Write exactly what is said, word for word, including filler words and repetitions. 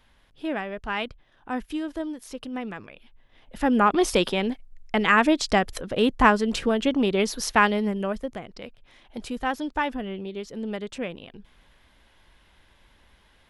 Here, I replied, are a few of them that stick in my memory. If I'm not mistaken, an average depth of eight thousand two hundred meters was found in the North Atlantic and two thousand five hundred meters in the Mediterranean.